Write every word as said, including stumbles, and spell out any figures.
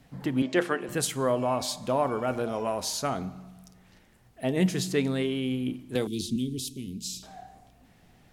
to be different if this were a lost daughter rather than a lost son. And interestingly, there was no response.